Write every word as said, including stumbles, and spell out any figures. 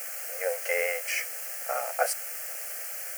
you engage uh, a